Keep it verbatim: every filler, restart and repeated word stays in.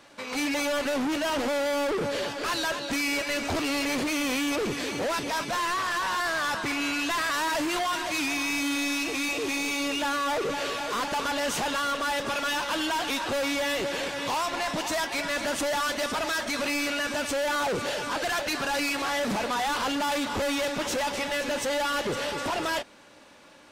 ليظهره على الدين كله وكفى بالله वकीला। आदम अलैहिस्सलाम आए फरमाया अल्लाह ही कोई है। कौम ने पूछा किने दसया जे फरमाया जिब्रील ने दसया। हजरत इब्राहिम आए फरमाया अल्लाह ही कोई है। पूछा किने दसया फरमाया